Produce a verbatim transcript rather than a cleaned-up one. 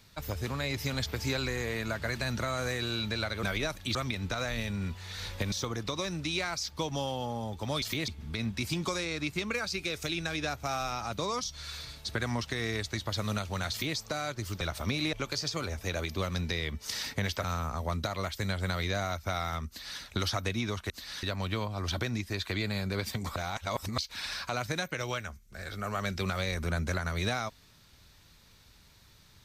Hacer una edición especial de la careta de entrada del, de la Navidad y ambientada en, en sobre todo en días como, como hoy, fiesta, veinticinco de diciembre, así que feliz Navidad a, a todos. Esperemos que estéis pasando unas buenas fiestas, disfrute de la familia, lo que se suele hacer habitualmente en esta, aguantar las cenas de Navidad, a los adheridos, que llamo yo, a los apéndices que vienen de vez en cuando a, a las cenas, pero bueno, es normalmente una vez durante la Navidad.